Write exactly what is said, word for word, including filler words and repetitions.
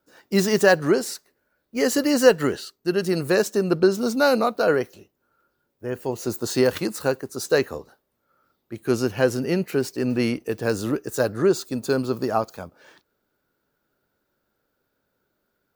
Is it at risk? Yes, it is at risk. Did it invest in the business? No, not directly. Therefore, says the Siach Yitzchak, it's a stakeholder, because it has an interest in the, it has, it's at risk in terms of the outcome.